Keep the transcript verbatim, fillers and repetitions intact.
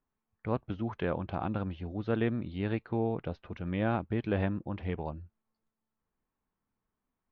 Dort besuchte er unter anderem Jerusalem, Jericho, das Tote Meer, Bethlehem und Hebron.